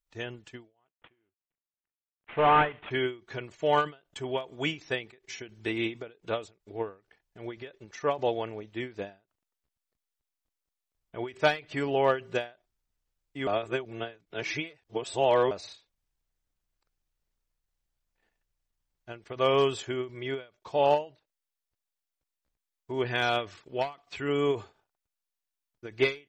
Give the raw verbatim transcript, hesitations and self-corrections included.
tend to want to try to conform it to what we think it should be, but it doesn't work. And we get in trouble when we do that. And we thank you, Lord, that you uh, us. And for those whom you have called, who have walked through the gate